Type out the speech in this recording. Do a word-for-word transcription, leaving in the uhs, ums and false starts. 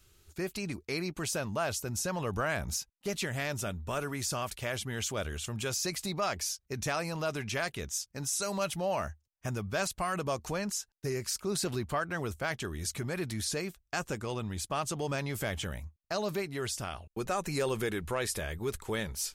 fifty to eighty percent less than similar brands. Get your hands on buttery soft cashmere sweaters from just sixty bucks, Italian leather jackets, and so much more. And the best part about Quince, they exclusively partner with factories committed to safe, ethical, and responsible manufacturing. Elevate your style without the elevated price tag with Quince.